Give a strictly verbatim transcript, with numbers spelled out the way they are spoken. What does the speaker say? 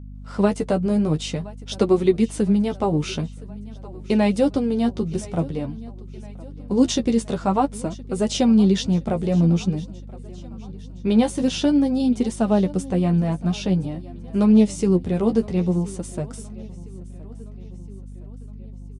Хватит одной ночи, чтобы влюбиться в меня по уши. И найдет он меня тут без проблем. Лучше перестраховаться, зачем мне лишние проблемы нужны. Меня совершенно не интересовали постоянные отношения, но мне в силу природы требовался секс.